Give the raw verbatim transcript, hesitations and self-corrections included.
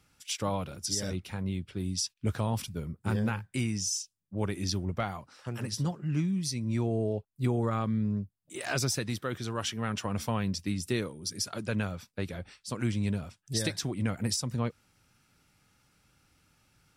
Strada to yeah. say, can you please look after them? And yeah. that is what it is all about. one hundred percent. And it's not losing your, your, um, as I said, these brokers are rushing around trying to find these deals. It's their nerve. There you go. It's not losing your nerve. Yeah. Stick to what you know. And it's something I